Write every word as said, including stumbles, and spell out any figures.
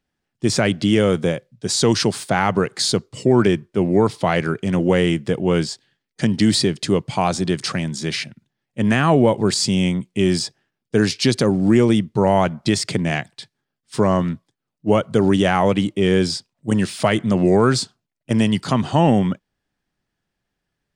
this idea that the social fabric supported the warfighter in a way that was conducive to a positive transition. And now what we're seeing is there's just a really broad disconnect from what the reality is when you're fighting the wars, and then you come home